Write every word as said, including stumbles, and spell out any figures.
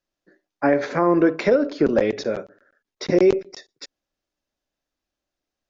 I found a calculator taped to